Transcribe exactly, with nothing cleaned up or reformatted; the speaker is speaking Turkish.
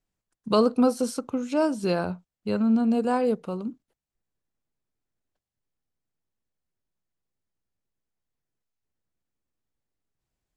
Balık masası kuracağız ya. Yanına neler yapalım?